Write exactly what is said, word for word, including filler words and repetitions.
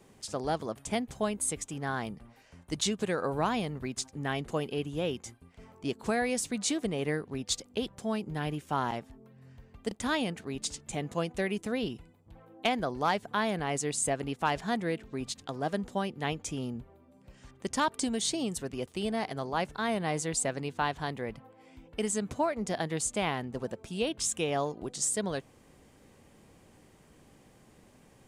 a level of ten point six nine. The Jupiter Orion reached nine point eight eight. The Aquarius Rejuvenator reached eight point nine five. The Tient reached ten point three three. And the Life Ionizer seventy-five hundred reached eleven point one nine. The top two machines were the Athena and the Life Ionizer seventy-five hundred. It is important to understand that with a pH scale, which is similar